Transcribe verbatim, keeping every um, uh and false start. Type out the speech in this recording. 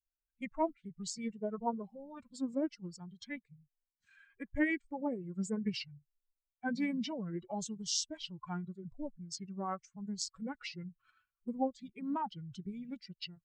He promptly perceived that upon the whole it was a virtuous undertaking. It paved the way of his ambition, and he enjoyed also the special kind of importance he derived from this connection with what he imagined to be literature.